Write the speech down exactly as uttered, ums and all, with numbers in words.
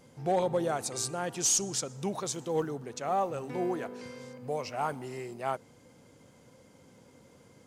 Бога бояться, знають Ісуса, Духа Святого люблять. Алілуя! Боже, амінь.